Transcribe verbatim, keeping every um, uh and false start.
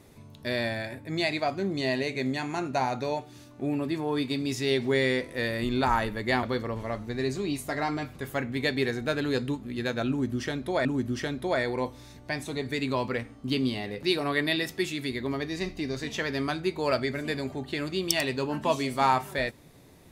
eh, mi è arrivato il miele che mi ha mandato uno di voi che mi segue eh, in live, che poi ve lo farò vedere su Instagram, per farvi capire, se date lui a gli date a lui duecento euro, penso che vi ricopre di miele. Dicono che nelle specifiche, come avete sentito, se ci avete mal di gola vi prendete un cucchiaino di miele, dopo un po' vi va a fetta.